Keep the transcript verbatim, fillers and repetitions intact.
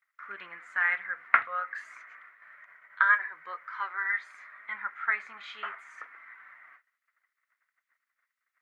including inside her books, on her book covers, and her pricing sheets.